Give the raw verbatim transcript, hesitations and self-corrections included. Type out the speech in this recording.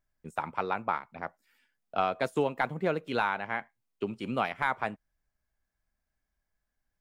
ถึง สามพัน ล้านบาทนะครับกระทรวงการท่องเที่ยวและกีฬานะฮะจุ๋มจิ๋มหน่อย ห้าพัน